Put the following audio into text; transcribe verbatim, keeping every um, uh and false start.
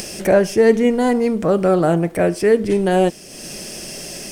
Kasia Dina Nimpodolan Kasia Dina